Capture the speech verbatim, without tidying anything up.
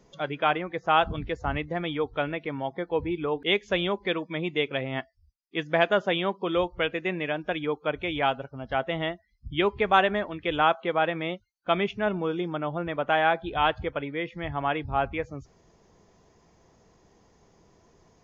अधिकारियों के साथ उनके सानिध्य में योग करने के मौके को भी लोग एक संयोग के रूप में ही देख रहे हैं। इस बेहतर संयोग को लोग प्रतिदिन निरंतर योग करके याद रखना चाहते हैं। योग के बारे में, उनके लाभ के बारे में कमिश्नर मुरली मनोहर ने बताया कि आज के परिवेश में हमारी भारतीय संस्कृति